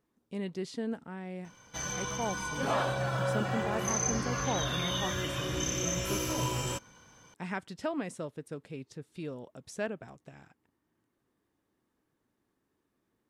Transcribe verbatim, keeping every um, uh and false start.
In addition, I I call someone. If something bad happens, I call and I talk to someone. It's okay. I have to tell myself it's okay to feel upset about that.